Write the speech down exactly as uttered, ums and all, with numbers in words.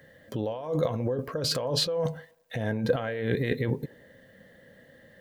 blog on WordPress also, and I it, it,